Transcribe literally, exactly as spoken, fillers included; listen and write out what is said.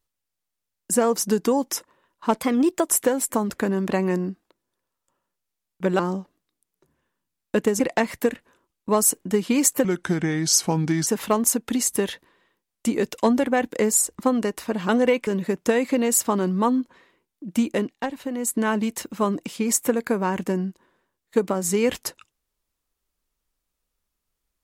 Zelfs de dood had hem niet tot stilstand kunnen brengen. Belaal. Het is er echter was de geestelijke reis van deze Franse priester, die het onderwerp is van dit verhangrijk, een getuigenis van een man die een erfenis naliet van geestelijke waarden, gebaseerd